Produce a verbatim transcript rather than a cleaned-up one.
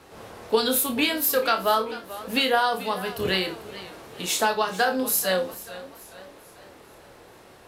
Quando subia no seu cavalo, virava um aventureiro. Está guardado no céu.